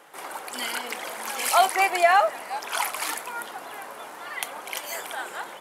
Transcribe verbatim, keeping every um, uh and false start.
Nee. Alle twee bij jou? Ja.